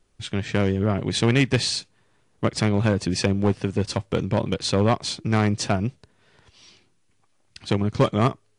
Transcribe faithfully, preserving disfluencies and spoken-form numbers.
just going to show you. Right, so we need this rectangle here to be the same width of the top bit and the bottom bit, so that's nine ten. So I'm going to click that,